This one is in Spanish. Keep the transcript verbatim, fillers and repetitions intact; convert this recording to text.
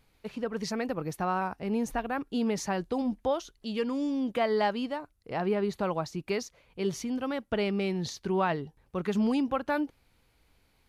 elegido precisamente porque estaba en Instagram y me saltó un post y yo nunca en la vida había visto algo así, que es el síndrome premenstrual, porque es muy importante